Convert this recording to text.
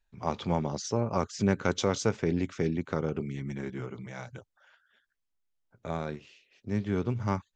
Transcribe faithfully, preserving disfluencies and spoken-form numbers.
Atmam asla. Aksine kaçarsa fellik fellik ararım yemin ediyorum yani. Ay, ne diyordum? Ha.